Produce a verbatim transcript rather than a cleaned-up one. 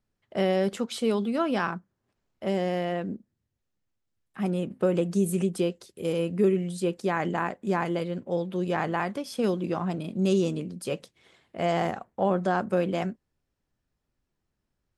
Ee, çok şey oluyor ya, e, hani böyle gezilecek, e, görülecek yerler yerlerin olduğu yerlerde şey oluyor, hani ne yenilecek. Ee, orada böyle